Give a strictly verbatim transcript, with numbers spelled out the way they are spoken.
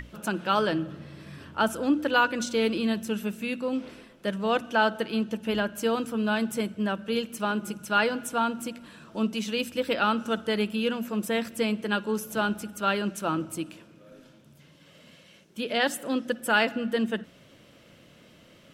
Sankt Gallen. Als Unterlagen stehen Ihnen zur Verfügung der Wortlaut der Interpellation vom neunzehnten April zweitausendzweiundzwanzig und die schriftliche Antwort der Regierung vom sechzehnten August zweitausendzweiundzwanzig. Die Erstunterzeichnenden